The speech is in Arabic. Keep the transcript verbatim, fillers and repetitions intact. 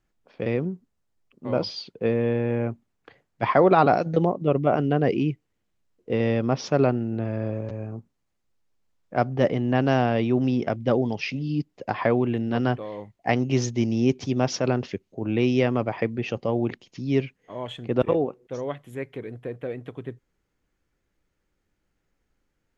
فاهم. اه. بس أه بحاول على قد ما اقدر بقى ان انا ايه، أه مثلا أه ابدا ان انا يومي ابداه نشيط، احاول ان بالظبط. انا اه. انجز دنيتي مثلا في الكلية، ما بحبش اطول كتير اه عشان كده ت- هو. تروح تذاكر. انت انت انت كنت